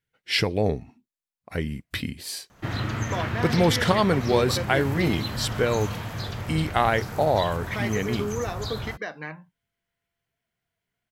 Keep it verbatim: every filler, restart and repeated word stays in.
Shalom, that is peace. But the most common was Irene, spelled E I R E N E.